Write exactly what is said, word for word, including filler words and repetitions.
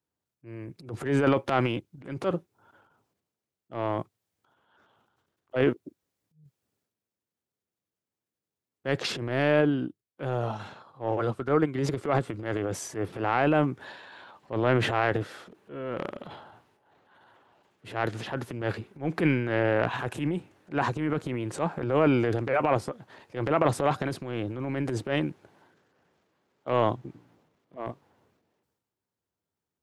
مم. دومفريز ده اللي هو بتاع مين؟ الانتر. اه. طيب. باك شمال. آه. هو لو في الدوري الانجليزي كان في واحد في دماغي، بس في العالم والله مش عارف. آه. مش عارف، مفيش حد في دماغي. ممكن آه حكيمي. لا، حكيمي باك يمين صح، اللي هو اللي كان بيلعب على ص... اللي كان بيلعب على صلاح، كان اسمه ايه؟ نونو مينديز باين. اه. اه.